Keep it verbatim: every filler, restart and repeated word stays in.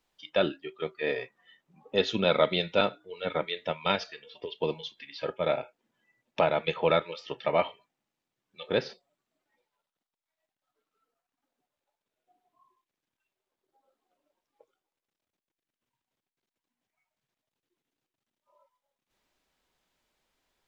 digital. Yo creo que es una herramienta, una herramienta más que nosotros podemos utilizar para, para mejorar nuestro trabajo, ¿no crees?